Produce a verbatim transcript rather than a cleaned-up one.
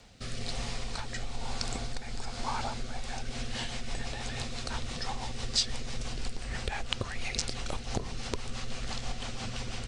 That creates a group.